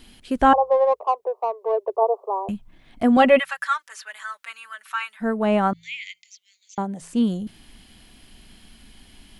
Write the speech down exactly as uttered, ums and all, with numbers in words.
She thought of the little compass on board the Butterfly and wondered if a compass would help anyone find her way on land as well as on the sea.